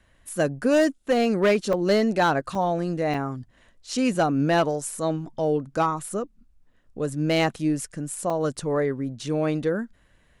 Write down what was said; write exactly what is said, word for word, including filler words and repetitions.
It's a good thing Rachel Lynn got a calling down. She's a meddlesome old gossip, was Matthew's consolatory rejoinder.